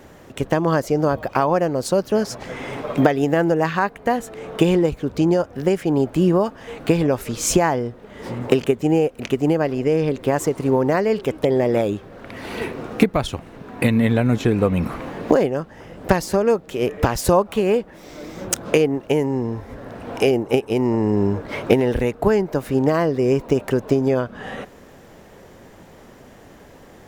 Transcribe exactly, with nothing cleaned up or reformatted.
que estamos haciendo ahora nosotros, validando las actas, que es el escrutinio definitivo, que es el oficial, el que tiene, el que tiene validez, el que hace tribunal, el que está en la ley. ¿Qué pasó en, en la noche del domingo? Bueno, pasó lo que pasó que en, en, en, en, en el recuento final de este escrutinio